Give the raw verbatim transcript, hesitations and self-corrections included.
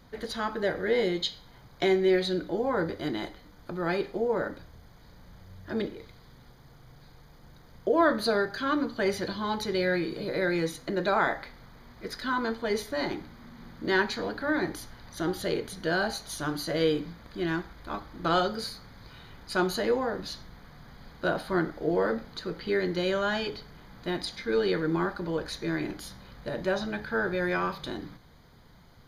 at the top of that ridge, and there's an orb in it, a bright orb. I mean, orbs are commonplace at haunted area, areas in the dark. It's a commonplace thing, natural occurrence. Some say it's dust, some say, you know, bugs, some say orbs. But for an orb to appear in daylight, that's truly a remarkable experience that doesn't occur very often.